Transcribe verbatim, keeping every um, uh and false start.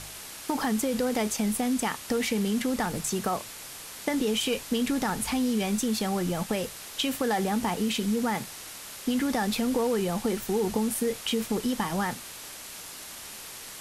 募款最多的前三甲都是民主党的机构，分别是民主党参议员竞选委员会支付了两百一十一万，民主党全国委员会服务公司支付一百万。